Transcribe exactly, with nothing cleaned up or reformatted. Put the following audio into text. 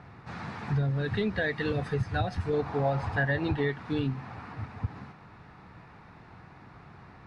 The working title of his last work was "The Renegade Queen".